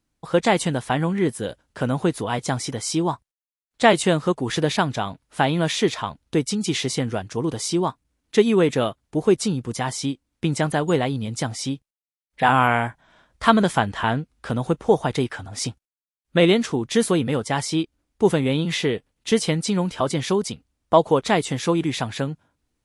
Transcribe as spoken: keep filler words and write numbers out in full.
和债券的繁荣日子可能会阻碍降息的希望。债券和股市的上涨反映了市场对经济实现软着陆的希望，这意味着不会进一步加息，并将在未来一年降息。然而，它们的反弹可能会破坏这一可能性。美联储之所以没有加息，部分原因是之前金融条件收紧，包括债券收益率上升，